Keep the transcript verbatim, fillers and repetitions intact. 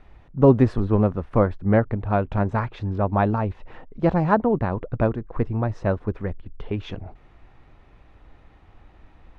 Though this was one of the first mercantile transactions of my life, yet I had no doubt about acquitting myself with reputation.